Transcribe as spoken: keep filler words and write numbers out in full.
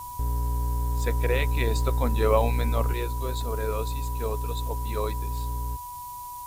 Se cree que esto conlleva un menor riesgo de sobredosis que otros opioides.